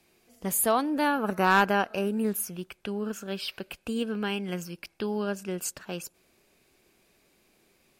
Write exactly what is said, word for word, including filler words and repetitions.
La sonda vargada ein ils victurs respectivamein las victuras dils treis